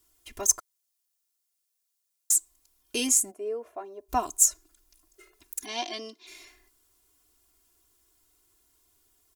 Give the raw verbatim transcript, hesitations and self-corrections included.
Je podcast is deel van je pad. Hè? En